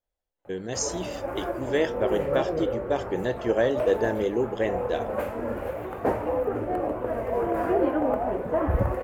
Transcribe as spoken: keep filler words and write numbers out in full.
Le massif est couvert par une partie du parc naturel d'Adamello Brenta.